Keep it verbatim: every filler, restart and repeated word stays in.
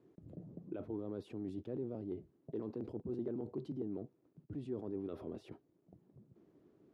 La programmation musicale est variée et l'antenne propose également quotidiennement plusieurs rendez-vous d'information.